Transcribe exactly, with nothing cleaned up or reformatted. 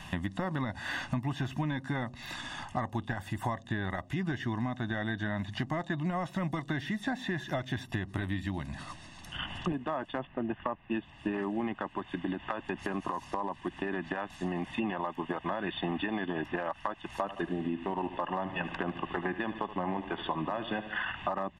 evitabilă. În plus se spune că ar putea fi foarte rapidă și urmată de alegeri anticipate. Dumneavoastră împărtășiți aceste previziuni? Păi da, aceasta de fapt este unica posibilitate pentru actuala putere de a se menține la guvernare și în genere de a face parte din viitorul Parlament, pentru că vedem tot mai multe sondaje arată